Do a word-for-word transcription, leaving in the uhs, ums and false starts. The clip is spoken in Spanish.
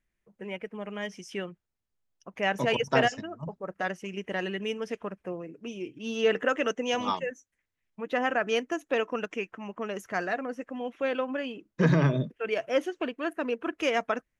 tenía que tomar una decisión, o quedarse O ahí cortarse, esperando o ¿no? cortarse, y literal él mismo se cortó, él- y, y él creo que no tenía Wow. muchas, muchas herramientas, pero con lo que, como con lo de escalar, no sé cómo fue el hombre, y es una historia. Esas películas también, porque aparte